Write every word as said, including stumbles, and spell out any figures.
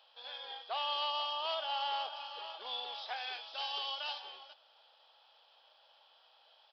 دارم دوست دارم